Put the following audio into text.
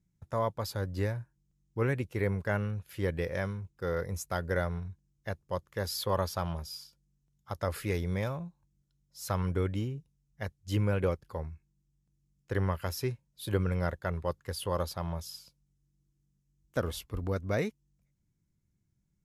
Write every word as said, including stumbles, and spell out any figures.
atau apa saja, boleh dikirimkan via D M ke Instagram at podcast suara samas atau via email samdodi at gmail dot com. Terima kasih sudah mendengarkan podcast Suara Samas. Terus berbuat baik.